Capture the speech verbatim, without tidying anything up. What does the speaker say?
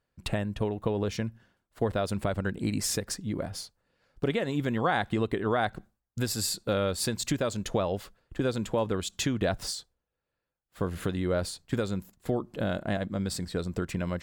ten total coalition, four thousand five hundred eighty-six U S. But again, even Iraq, you look at Iraq, this is uh, since two thousand twelve. two thousand twelve, there was two deaths for for the U S. two thousand four, uh, I, I'm missing two thousand thirteen. I'm